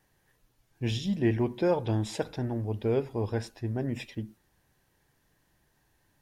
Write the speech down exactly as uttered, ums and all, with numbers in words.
Gilles est l'auteur d'un certain nombre d'œuvres restées manuscrits.